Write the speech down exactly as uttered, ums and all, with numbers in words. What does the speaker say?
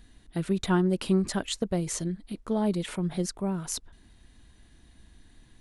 Every time the king touched the basin, it glided from his grasp.